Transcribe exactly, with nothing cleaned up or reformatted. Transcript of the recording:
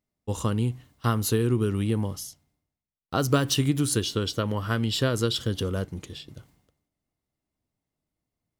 بخانی همسایه روبروی ماست. از بچگی دوستش داشتم و همیشه ازش خجالت میکشیدم.